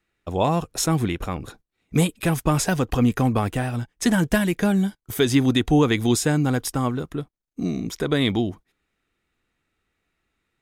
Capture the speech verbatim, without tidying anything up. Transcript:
avoir sans vous les prendre. Mais quand vous pensez à votre premier compte bancaire, tu sais, dans le temps à l'école, là, vous faisiez vos dépôts avec vos scènes dans la petite enveloppe. Là. Hum, c'était bien beau.